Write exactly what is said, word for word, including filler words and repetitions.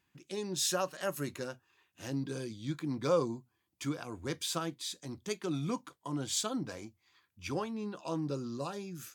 in South Africa, and uh, you can go to our websites and take a look on a Sunday, join in on the live